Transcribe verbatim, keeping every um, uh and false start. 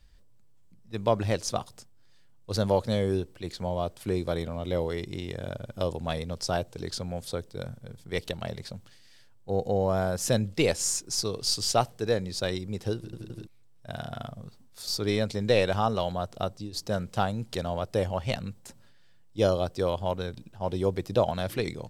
det bara blev helt svart. Och sen vaknade jag upp liksom av att flygvärdinnorna låg i, i, över mig i något säte liksom, och försökte väcka mig. Liksom. Och, och sen dess så, så satte den ju sig i mitt huvud. Uh, så det är egentligen det det handlar om, att, att just den tanken av att det har hänt gör att jag har det, har det jobbigt idag när jag flyger.